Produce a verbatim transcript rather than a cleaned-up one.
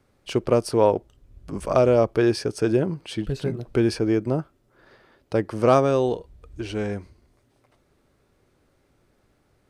čo pracoval v Area päťdesiatsedem, či päťdesiatjeden. päťdesiatjeden, tak vravel, že